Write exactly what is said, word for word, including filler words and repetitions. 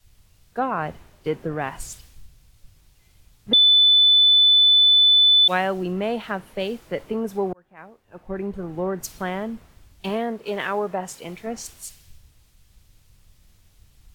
God did the rest. While we may have faith that things will work out according to the Lord's plan and in our best interests,